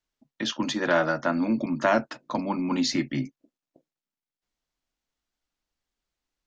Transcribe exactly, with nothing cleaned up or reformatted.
És considerada tant un comtat com un municipi.